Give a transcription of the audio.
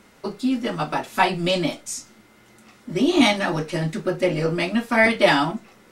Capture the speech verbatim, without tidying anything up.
I'll give them about five minutes. Then I would tell them to put their little magnifier down